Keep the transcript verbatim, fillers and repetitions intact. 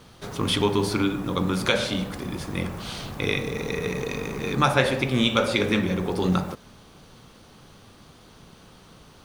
その仕事をするのが難しくてですね、えーまあ、最終的に私が全部やることになった。